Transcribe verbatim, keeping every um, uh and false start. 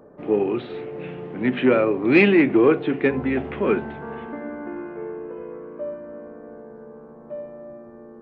Prose. And if you are really good, you can be a poet.